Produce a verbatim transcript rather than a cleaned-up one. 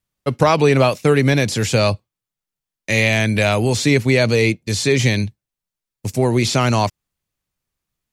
uh, probably in about thirty minutes or so. And uh, we'll see if we have a decision before we sign off.